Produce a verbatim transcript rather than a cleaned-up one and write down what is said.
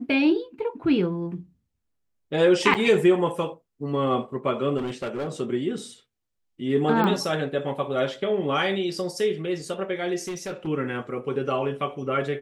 Bem tranquilo. É, eu Ah, cheguei a ver uma, fa- uma propaganda no Instagram sobre isso e mandei ah, mensagem até para uma faculdade, acho que é online, e são seis meses só para pegar a licenciatura, né? Para eu poder dar aula em faculdade